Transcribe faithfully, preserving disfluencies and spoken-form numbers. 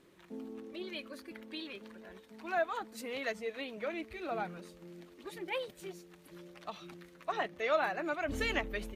Milvi, kus kõik pilvikud on? Kuule, vaatasin eile siin ringi, olid küll olemas. Kus nad jäid siis? Ah, vahet ei ole, lähme parem Seenefesti.